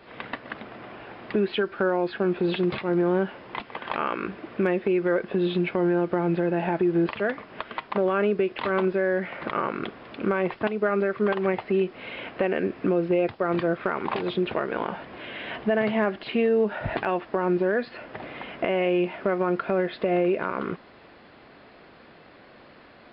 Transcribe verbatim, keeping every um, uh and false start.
booster pearls from Physicians Formula. Um, my favorite Physicians Formula bronzer, the Happy Booster. Milani Baked Bronzer, um, my Sunny Bronzer from N Y C, then a Mosaic Bronzer from Physicians Formula. Then I have two e l f bronzers, a Revlon Color Stay um,